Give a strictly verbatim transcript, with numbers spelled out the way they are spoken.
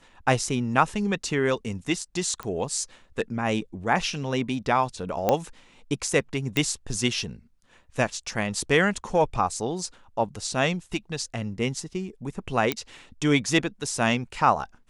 I see nothing material in this discourse that may rationally be doubted of, excepting this position, that transparent corpuscles of the same thickness and density with a plate do exhibit the same colour,